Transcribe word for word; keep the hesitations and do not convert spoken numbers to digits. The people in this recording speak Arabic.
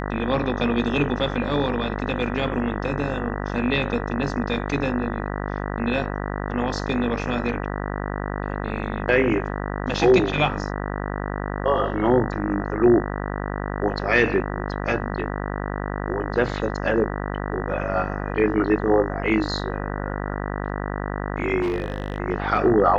اللي برضه كانوا بيتغلبوا فيها في الأول وبعد كده بيرجعوا برومنتادا، خليها كانت الناس متأكدة إن ال... إن لا، أنا واثق إن برشلونة هترجع يعني، خايف ما شكتش هو لحظة. اه ان هو كان مغلوب وتعادل وتقدم والدفة اتقلب، وبقى ريال مدريد هو اللي عايز ي- يلحقه